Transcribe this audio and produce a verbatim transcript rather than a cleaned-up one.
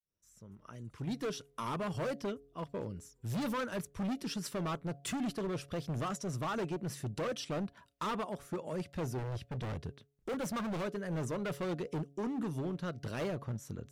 Zum einen politisch, aber heute auch bei uns. Wir wollen als politisches Format natürlich darüber sprechen, was das Wahlergebnis für Deutschland, aber auch für euch persönlich bedeutet. Und das machen wir heute in einer Sonderfolge in ungewohnter Dreierkonstellation.